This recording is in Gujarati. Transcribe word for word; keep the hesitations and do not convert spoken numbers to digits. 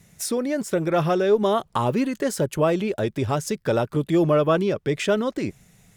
સ્મૃતિસોનિયન સંગ્રહાલયોમાં આવી રીતે સચવાયેલી ઐતિહાસિક કલાકૃતિઓ મળવાની અપેક્ષા નહોતી.